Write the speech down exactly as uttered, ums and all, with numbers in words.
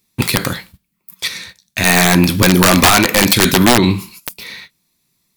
Yom Kippur. And when the Ramban entered the room,